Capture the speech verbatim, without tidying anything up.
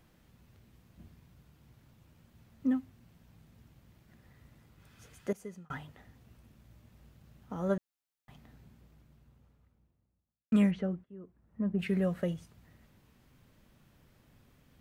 No. This is mine. All of it is mine. You're so cute. Look at your little face.